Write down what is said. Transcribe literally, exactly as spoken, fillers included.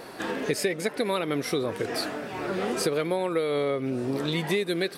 Et c'est exactement la même chose en fait. C'est vraiment l'idée de mettre